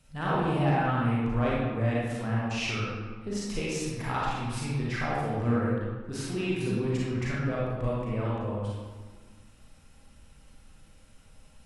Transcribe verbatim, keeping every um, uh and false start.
Now he had on a bright red flannel shirt. His taste in costume seemed a trifle lurid, the sleeves of which were turned up above the elbows.